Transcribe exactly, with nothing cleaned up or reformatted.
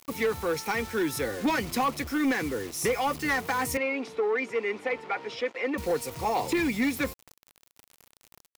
If you're a first-time cruiser. One, talk to crew members. They often have fascinating stories and insights about the ship and the ports of call. Two, use the